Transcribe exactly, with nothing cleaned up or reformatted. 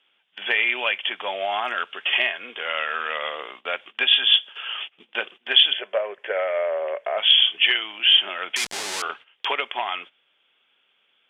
they like to go on or pretend or uh, that this is that this is about uh, us Jews or the people who were put upon